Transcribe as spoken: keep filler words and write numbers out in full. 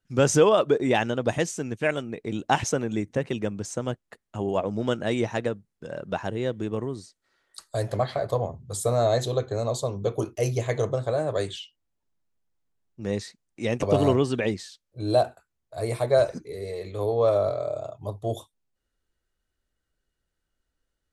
بس هو ب... يعني انا بحس ان فعلا الاحسن اللي يتاكل جنب السمك، هو عموما اي حاجه ب- بحريه بيبقى الرز. آه، انت معاك حق طبعا، بس انا عايز اقول لك ان انا اصلا باكل اي حاجه ربنا خلقها بعيش. ماشي، يعني انت طب بتاكل أنا- الرز بعيش؟ لا، اي حاجه إيه، اللي هو مطبوخه.